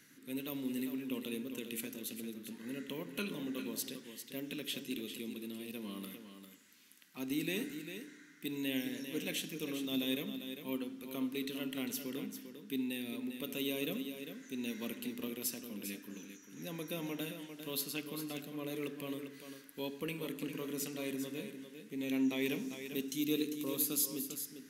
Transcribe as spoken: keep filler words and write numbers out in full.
എന്നിട്ട് ആ മൂന്നിനെ കൂടി ടോട്ടൽ ചെയ്യുമ്പോൾ തേർട്ടി ഫൈവ് തൗസൻഡ് കിട്ടും. അങ്ങനെ ടോട്ടൽ നമ്മുടെ കോസ്റ്റ് രണ്ട് ലക്ഷത്തി ഇരുപത്തി ഒമ്പതിനായിരമാണ്. അതിൽ പിന്നെ ഒരു ലക്ഷത്തി തൊണ്ണൂറ്റി നാലായിരം കംപ്ലീറ്റഡ് ആൻഡ് ട്രാൻസ്ഫേർഡും പിന്നെ മുപ്പത്തയ്യായിരം പിന്നെ വർക്ക് ഇൻ പ്രോഗ്രസ് അക്കൗണ്ടിലേക്കുള്ളൂ. ഇത് നമുക്ക് നമ്മുടെ പ്രോസസ് അക്കൗണ്ട് ഉണ്ടാക്കാൻ വളരെ എളുപ്പമാണ്. ഓപ്പണിംഗ് വർക്ക് ഇൻ പ്രോഗ്രസ് ഉണ്ടായിരുന്നത് പിന്നെ രണ്ടായിരം, മെറ്റീരിയൽ പ്രോസസ്